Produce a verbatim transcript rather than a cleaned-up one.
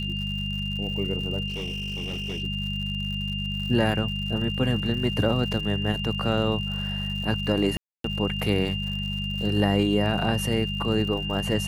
como colgársela co- cosa al cuello. Claro, a mí por ejemplo en mi trabajo también me ha tocado actualizar porque la I A hace código más